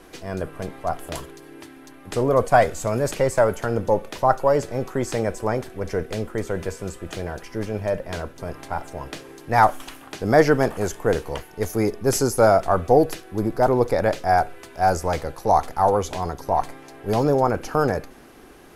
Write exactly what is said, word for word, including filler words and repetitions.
and the print platform. It's a little tight, so in this case I would turn the bolt clockwise, increasing its length, which would increase our distance between our extrusion head and our print platform. Now, the measurement is critical. If we, this is the, our bolt, we've got to look at it at, as like a clock, hours on a clock. We only want to turn it